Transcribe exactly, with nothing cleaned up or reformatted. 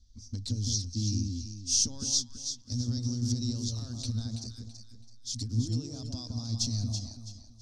because the shorts and the regular videos aren't connected. So you can really help out my channel.